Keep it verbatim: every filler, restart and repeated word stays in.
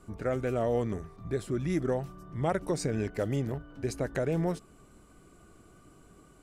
Central de la ONU. De su libro Marcos en el Camino, destacaremos